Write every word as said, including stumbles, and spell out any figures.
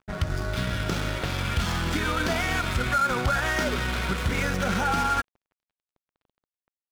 You live to run away, but fears the heart.